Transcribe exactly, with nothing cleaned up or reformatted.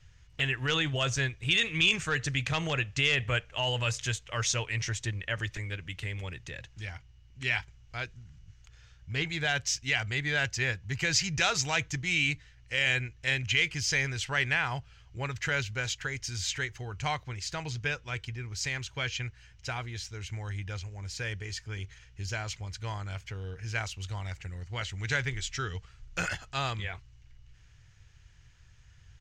And it really wasn't, he didn't mean for it to become what it did, but all of us just are so interested in everything that it became what it did. Yeah. Yeah. I, maybe that's, yeah, maybe that's it. Because he does like to be, and and Jake is saying this right now, one of Trev's best traits is straightforward talk. When he stumbles a bit, like he did with Sam's question, it's obvious there's more he doesn't want to say. Basically, his ass once gone after, his ass was gone after Northwestern, which I think is true. um, yeah.